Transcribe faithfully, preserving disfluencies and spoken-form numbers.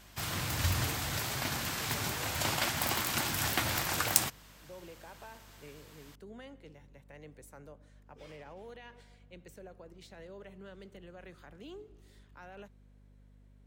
Doble capa de, de bitumen que la, la están empezando a poner ahora. Empezó la cuadrilla de obras nuevamente en el barrio Jardín a dar las